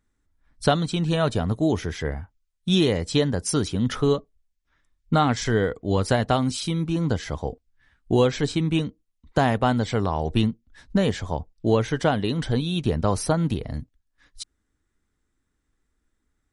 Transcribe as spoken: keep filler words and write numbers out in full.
咱们今天要讲的故事是夜间的自行车。那是我在当新兵的时候，我是新兵，带班的是老兵。那时候我是站凌晨一点到三点。